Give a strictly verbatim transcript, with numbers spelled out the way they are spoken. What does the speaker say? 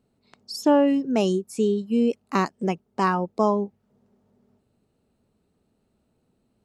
雖未至於壓力爆煲